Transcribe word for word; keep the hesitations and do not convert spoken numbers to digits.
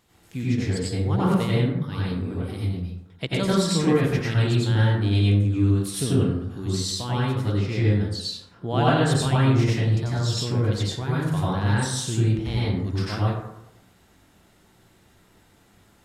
futures, and one of them I am your enemy. It tells the story of a Chinese man named Yu Tsun, who is spying for the Germans. While on a spying mission, he tells the story of his grandfather, Sui Pen, who tried